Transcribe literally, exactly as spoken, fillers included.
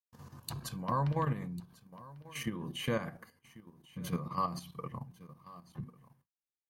Tomorrow morning, tomorrow morning she will check she will check into the hospital. Into the hospital.